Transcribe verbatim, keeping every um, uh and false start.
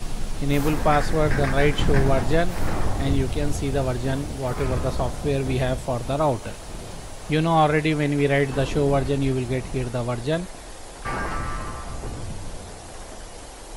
enable password, then right show version, and you can see the version whatever the software we have for the router. You know already when we write the show version, you will get here the version.